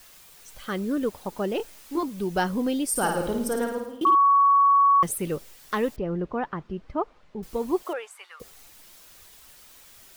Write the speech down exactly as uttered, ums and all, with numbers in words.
স্থানীয় লোকসকলে মোক দুবাহু মেলি স্বাগতম জনাব বুলি আছিলোঁ আৰু তেওঁলোকৰ আতিথ্য উপভোগ কৰিছিলোঁ।